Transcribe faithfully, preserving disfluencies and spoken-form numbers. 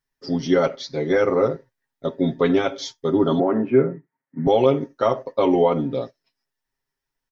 Refugiats de guerra, acompanyats per una monja, volen cap a Luanda.